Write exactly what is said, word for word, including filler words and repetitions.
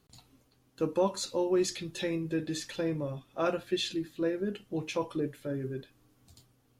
The box always contained the disclaimer "artificially flavored" or "chocolate flavored".